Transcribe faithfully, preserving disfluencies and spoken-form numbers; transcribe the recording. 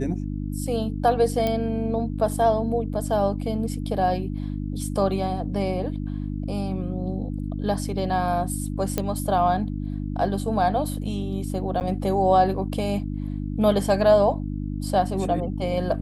¿Tienes? Sí, tal vez en un pasado muy pasado que ni siquiera hay historia de él. em, las sirenas pues se mostraban a los humanos y seguramente hubo algo que no les agradó. O sea, Sí. seguramente